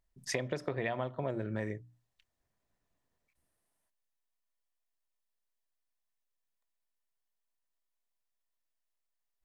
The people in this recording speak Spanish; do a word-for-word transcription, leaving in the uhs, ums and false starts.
Siempre escogería a Malcolm el del medio.